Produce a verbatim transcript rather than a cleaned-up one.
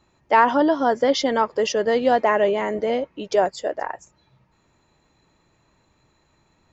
در حال حاضر شناخته شده یا در آینده ایجاد شده است.